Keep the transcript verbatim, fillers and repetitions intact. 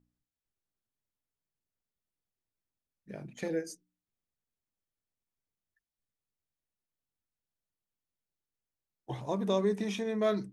Yani çerez. Abi davetiye işini ben